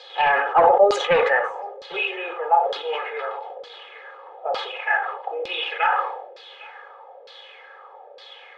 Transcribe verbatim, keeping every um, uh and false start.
Um, our own children, we need a lot more here. But we have, we need a lot.